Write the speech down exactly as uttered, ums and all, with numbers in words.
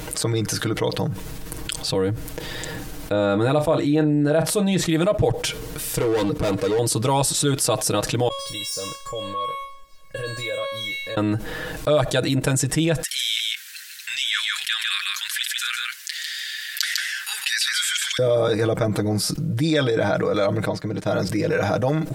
Som vi inte skulle prata om. Sorry. Men i alla fall, i en rätt så nyskriven rapport från Pentagon så dras slutsatsen att klimatkrisen kommer rendera i en ökad intensitet i nya och gamla konflikter. Okay, så hela Pentagons del i det här då, eller amerikanska militärens del i det här, de